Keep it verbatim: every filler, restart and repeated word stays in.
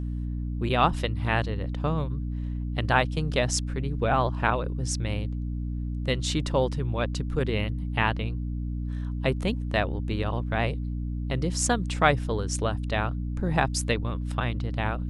We often had it at home, and I can guess pretty well how it was made." Then she told him what to put in, adding, "I think that will be all right, and if some trifle is left out, perhaps they won't find it out."